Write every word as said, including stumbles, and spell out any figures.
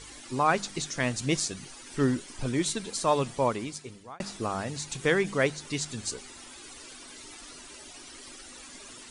Light is transmitted through pellucid solid bodies in right lines to very great distances.